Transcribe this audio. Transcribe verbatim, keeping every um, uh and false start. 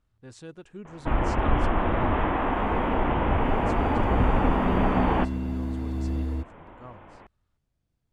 They said that Hood resides stands in the